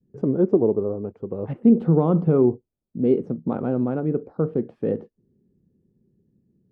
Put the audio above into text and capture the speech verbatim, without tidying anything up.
It's a, it's a little bit of a mix of both. I think Toronto may it's a, might, might not be the perfect fit,